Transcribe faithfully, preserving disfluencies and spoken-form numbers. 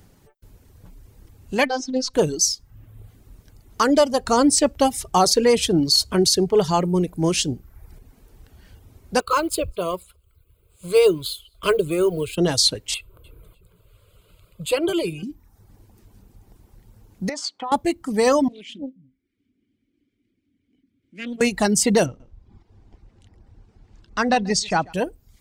Let us discuss, under the concept of oscillations and simple harmonic motion, the concept of waves and wave motion as such. Generally, this topic wave motion, when we consider under this chapter,